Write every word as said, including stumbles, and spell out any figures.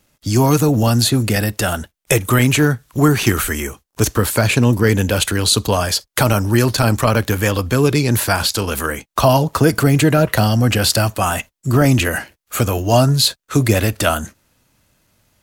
You're the ones who get it done. At Grainger, we're here for you. With professional-grade industrial supplies, count on real-time product availability and fast delivery. Call, click Grainger dot com or just stop by. Grainger, for the ones who get it done.